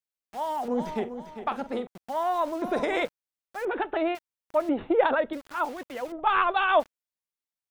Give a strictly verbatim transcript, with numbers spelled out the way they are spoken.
พ่อมึงสิปกติพ่อมึงสิไม่ปกติคนเหี้ยอะไรกินข้าวก๋วยเตี๋ยวบ้าเปล่า